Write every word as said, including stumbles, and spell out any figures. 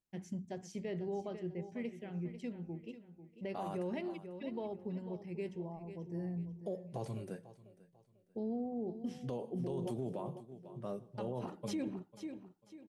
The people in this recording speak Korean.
그냥 진짜 집에 누워가지고 넷플릭스랑 유튜브 보기? 내가 아, 여행 유튜버 보는 거 되게 좋아하거든. 어, 나던데. 오, 너, 너 뭐, 누구 봐? 나, 나 너가, 봐. 튜브, 튜브, 튜브.